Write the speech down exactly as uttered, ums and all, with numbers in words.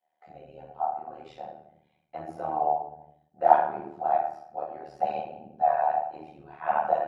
Canadian population. And so that reflects what you're saying, that if you have that